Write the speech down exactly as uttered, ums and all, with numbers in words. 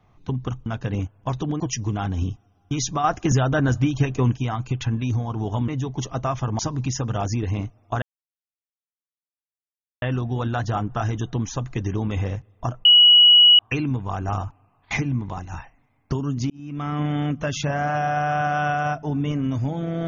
तुम पर न करें और तुम उनको कुछ गुनाह नहीं। इस बात के ज्यादा नजदीक है कि उनकी आंखें ठंडी हों और वो गम में जो कुछ अता फरमा सब की सब राजी रहें। और ऐ लोगों, अल्लाह जानता है जो तुम सब के दिलों में है और इल्म वाला हिल्म वाला है। तुरजी मन तशाउ मिनहुम